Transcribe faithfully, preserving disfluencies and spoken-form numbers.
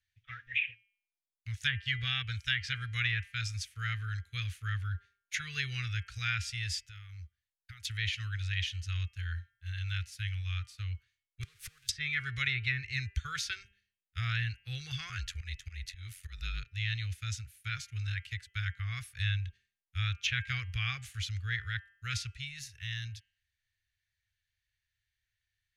partnership. Well, thank you, Bob, and thanks everybody at Pheasants Forever and Quail Forever. Truly one of the classiest um, conservation organizations out there, and, and that's saying a lot. So we look forward to seeing everybody again in person uh, in Omaha in twenty twenty-two for the, the annual Pheasant Fest when that kicks back off. And uh, check out Bob for some great rec- recipes and